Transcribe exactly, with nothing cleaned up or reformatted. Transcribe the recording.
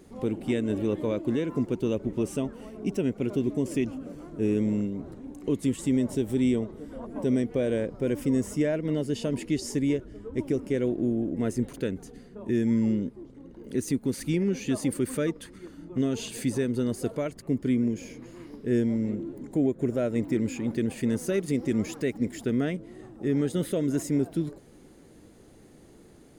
Paroquiana de Vila Cova da Colheira, como para toda a população e também para todo o concelho. Um, outros investimentos haveriam também para, para financiar, mas nós achámos que este seria aquele que era o, o mais importante. Um, assim o conseguimos, assim foi feito, nós fizemos a nossa parte, cumprimos um, com o acordado em termos, em termos financeiros, em termos técnicos também, mas não só, mas acima de tudo